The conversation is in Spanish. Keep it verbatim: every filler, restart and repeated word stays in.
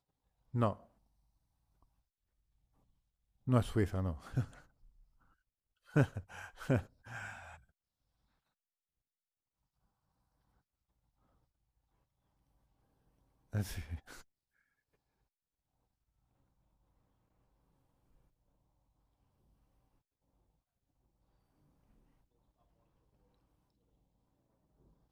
No, no es Suiza, no. Sí.